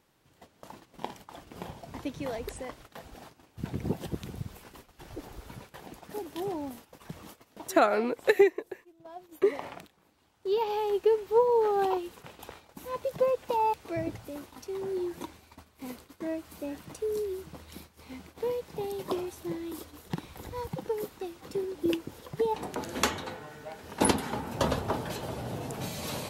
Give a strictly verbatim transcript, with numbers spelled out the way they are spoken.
I think he likes it. Good boy. Tongue. He loves it. Yay, good boy. Happy birthday. Birthday to you. Happy birthday to you. Happy birthday, dear Smiley. Happy birthday to you. Yeah.